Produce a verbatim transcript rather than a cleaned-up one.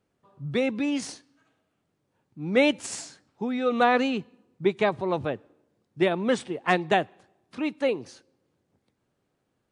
babies, mates who you'll marry, be careful of it. They are mystery and death. Three things.